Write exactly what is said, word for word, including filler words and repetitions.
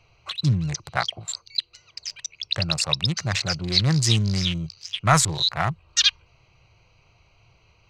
innych ptaków. Ten osobnik naśladuje między innymi mazurka,